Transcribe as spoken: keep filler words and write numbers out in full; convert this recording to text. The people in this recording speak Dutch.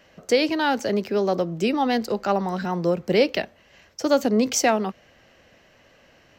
tegenhoudt. En ik wil dat op die moment ook allemaal gaan doorbreken. Zodat er niks jou nog